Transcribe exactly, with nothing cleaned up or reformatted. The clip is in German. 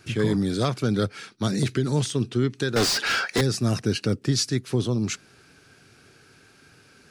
Ich habe eben gesagt, wenn der, man, ich bin auch so ein Typ, der das erst nach der Statistik vor so einem